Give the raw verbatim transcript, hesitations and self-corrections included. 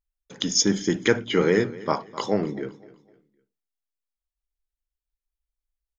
qui s'est fait capturer par Krang.